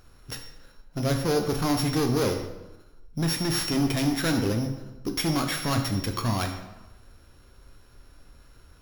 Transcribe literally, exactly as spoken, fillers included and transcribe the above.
And I thought with hearty good will. Miss Miskin came trembling, but too much frightened to cry.